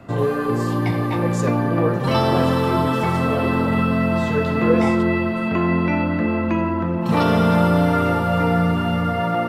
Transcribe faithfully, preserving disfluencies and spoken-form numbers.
Except Lord, circular.